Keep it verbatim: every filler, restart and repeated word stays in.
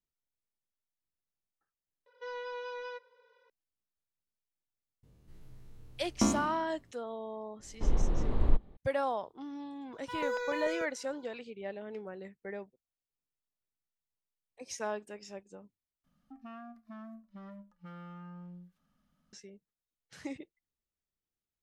Exacto. Sí, sí, sí, sí. Pero mm, es que por la diversión yo elegiría a los animales, pero exacto, exacto. Sí.